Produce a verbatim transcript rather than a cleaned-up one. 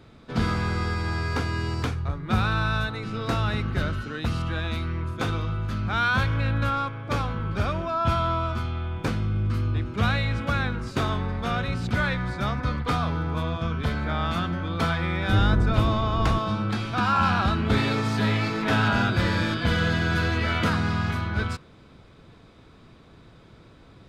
A man is like a three-string fiddle hanging up on the wall. He plays when somebody scrapes on the bow, but he can't play at all. And we'll sing hallelujah.